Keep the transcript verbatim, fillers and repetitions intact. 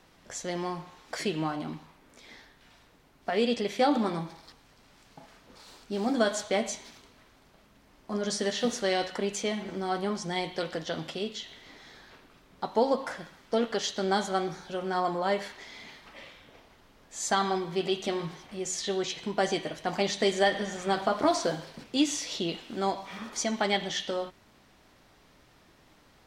к своему, к фильму о нем. Поверить ли Фелдману? Ему двадцать пять. Он уже совершил свое открытие, но о нем знает только Джон Кейдж. А Поллок только что назван журналом Life самым великим из живущих композиторов. Там, конечно, есть знак вопроса «is he?», но всем понятно, что